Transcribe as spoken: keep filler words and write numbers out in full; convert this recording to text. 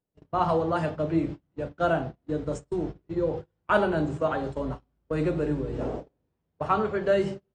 maaha wallahi qabiil iyo qaran iyo dastuur iyo calan aan difaacayo toona way ga bari weeyaan waxaan u xidhay